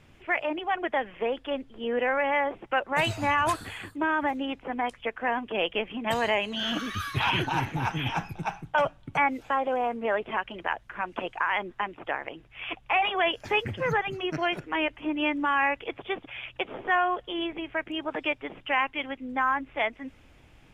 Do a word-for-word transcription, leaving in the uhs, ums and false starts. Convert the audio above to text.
For anyone with a vacant uterus, but right now, Mama needs some extra crumb cake, if you know what I mean. Oh, and by the way, I'm really talking about crumb cake. I'm I'm starving. Anyway, thanks for letting me voice my opinion, Mark. It's just, it's so easy for people to get distracted with nonsense and